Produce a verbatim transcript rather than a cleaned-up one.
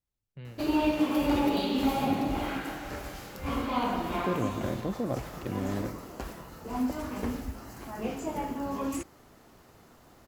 うん。ホテルはね、どこだっけね。